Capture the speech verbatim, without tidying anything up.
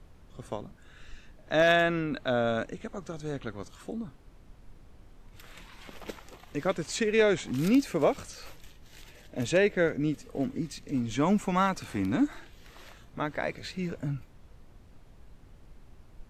gevallen. En uh, ik heb ook daadwerkelijk wat gevonden. Ik had dit serieus niet verwacht. En zeker niet om iets in zo'n formaat te vinden. Maar kijk eens hier een